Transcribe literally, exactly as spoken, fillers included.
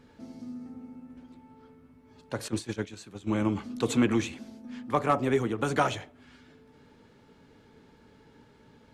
Tak jsem si řekl, že si vezmu jenom to, co mi dluží. Dvakrát mě vyhodil, bez gáže.